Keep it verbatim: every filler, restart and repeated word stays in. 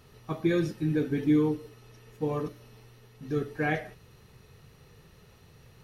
appears in the video for the track